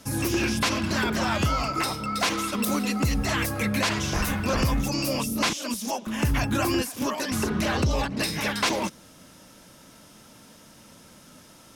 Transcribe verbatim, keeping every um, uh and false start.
Слушай, что да, да, все будет не так, как раньше. По-новому слышим звук, огромный спутаемся голодных котов.